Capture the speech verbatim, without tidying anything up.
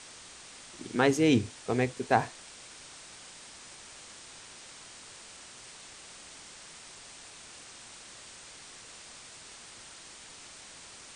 Mas e aí, como é que tu tá?